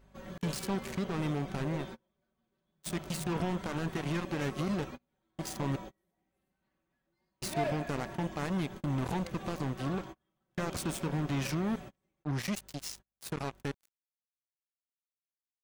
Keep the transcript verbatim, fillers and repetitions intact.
ils s'ancrent dans les montagnes. Ceux qui seront à l'intérieur de la ville, ils sont qui seront à la campagne, qui ne rentrent pas en ville, car ce seront des jours où justice sera faite